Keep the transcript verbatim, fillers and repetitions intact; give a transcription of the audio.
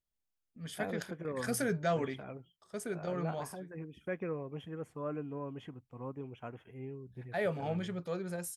مش لا فاكر مش فاكر خ- هو. خسر مش الدوري. عارف. خسر آه، الدوري لا حاجة المصري. زي كده، مش فاكر هو مشي ليه، بس هو قال اللي هو مشي بالتراضي ومش عارف ايه والدنيا ايوه، ما كانت هو تمام مشي يعني. بالطريقه دي بس عايز